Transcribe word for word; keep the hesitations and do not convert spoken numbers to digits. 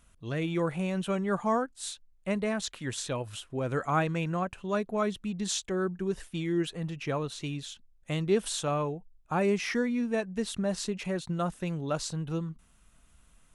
Lay your hands on your hearts, and ask yourselves whether I may not likewise be disturbed with fears and jealousies, and if so, I assure you that this message has nothing lessened them.